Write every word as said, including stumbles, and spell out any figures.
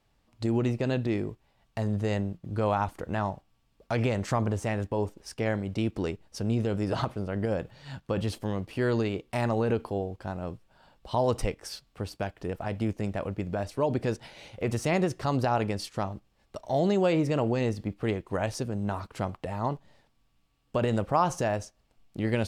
do what he's going to do, and then go after it. Now, again, Trump and DeSantis both scare me deeply, so neither of these options are good. But just from a purely analytical kind of politics perspective, I do think that would be the best role, because if DeSantis comes out against Trump, the only way he's going to win is to be pretty aggressive and knock Trump down. But in the process, you're going to